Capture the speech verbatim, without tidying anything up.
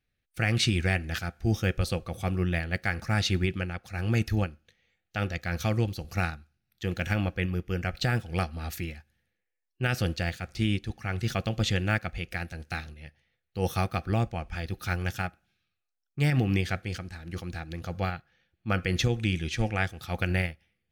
แฟรงค์ชีแรนนะครับผู้เคยประสบกับความรุนแรงและการฆ่าชีวิตมานับครั้งไม่ถ้วนตั้งแต่การเข้าร่วมสงครามจนกระทั่งมาเป็นมือปืนรับจ้างของเหล่ามาเฟียน่าสนใจครับที่ทุกครั้งที่เขาต้องเผชิญหน้ากับเหตุการณ์ต่างๆเนี่ยตัวเขากลับรอดปลอดภัยทุกครั้งนะครับแง่มุมนี้ครับมีคำถามอยู่คำถามนึงครับว่ามันเป็นโชคดีหรือโชคร้ายของเขากันแน่